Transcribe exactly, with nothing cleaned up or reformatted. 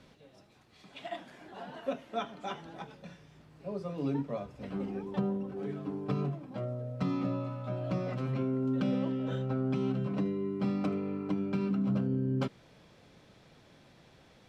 That was a little improv thing.